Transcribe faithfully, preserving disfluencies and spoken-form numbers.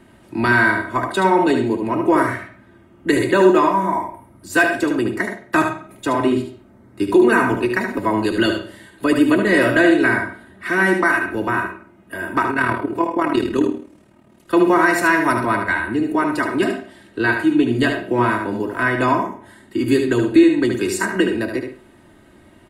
mà họ cho mình một món quà để đâu đó họ dạy cho mình cách tập cho đi, thì cũng là một cái cách của vòng nghiệp lực. Vậy thì vấn đề ở đây là hai bạn của bạn, bạn nào cũng có quan điểm đúng, không có ai sai hoàn toàn cả. Nhưng quan trọng nhất là khi mình nhận quà của một ai đó thì việc đầu tiên mình phải xác định là cái